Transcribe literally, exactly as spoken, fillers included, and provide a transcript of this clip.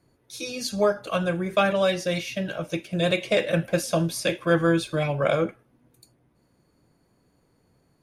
Keyes worked on the revitalization of the Connecticut and Passumpsic Rivers Railroad.